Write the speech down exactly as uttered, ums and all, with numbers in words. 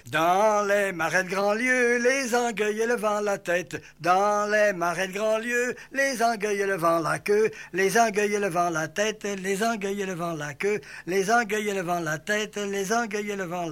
Dans les marais de Grandlieu, les anguilles levant la tête. Dans les marais de Grandlieu, les anguilles levant la queue. Les anguilles levant la tête, les anguilles levant la queue. Les anguilles levant la tête, les anguilles levant la queue.